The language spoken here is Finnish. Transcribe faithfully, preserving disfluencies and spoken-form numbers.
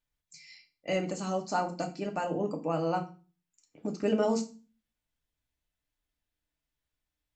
mitä sä haluat saavuttaa kilpailun ulkopuolella. Mutta kyllä mä uskon,